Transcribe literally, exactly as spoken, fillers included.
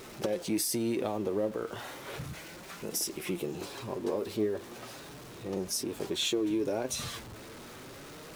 that you see on the rubber. Let's see if you can, I'll go out here and see if I can show you that.